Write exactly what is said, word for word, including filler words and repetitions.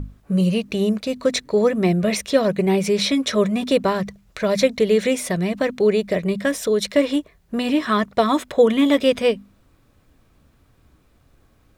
मेरी टीम के कुछ कोर मेंबर्स के ऑर्गेनाइज़ेशन छोड़ने के बाद प्रोजेक्ट डिलीवरी समय पर पूरी करने का सोचकर ही मेरे हाथ पाँव फूलने लगे थे।